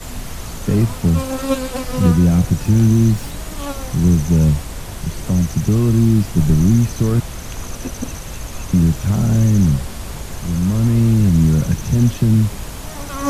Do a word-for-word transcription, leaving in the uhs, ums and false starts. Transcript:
faithful with the opportunities, with the responsibilities, with the resources, your time, your money, and your attention.